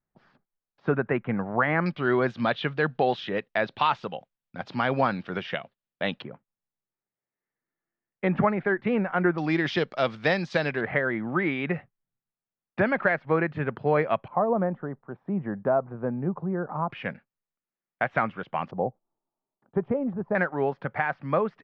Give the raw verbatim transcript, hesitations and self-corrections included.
so that they can ram through as much of their bullshit as possible. That's my one for the show. Thank you. In twenty thirteen, under the leadership of then-Senator Harry Reid, Democrats voted to deploy a parliamentary procedure dubbed the nuclear option. That sounds responsible. To change the Senate rules to pass most